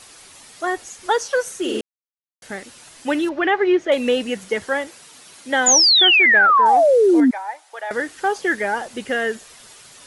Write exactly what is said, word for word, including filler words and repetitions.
Let's let's just see. When you whenever you say maybe it's different, no, trust your gut, girl or guy, whatever. Trust your gut because